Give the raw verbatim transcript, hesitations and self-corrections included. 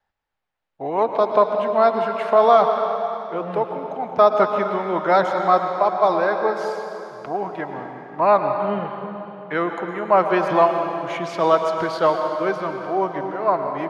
Pô, tá top demais, deixa eu te falar. Eu tô com um contato aqui de um lugar chamado Papaléguas Burger, mano. Mano, hum. eu comi uma vez lá um, um X-salada especial com dois hambúrguer, meu amigo.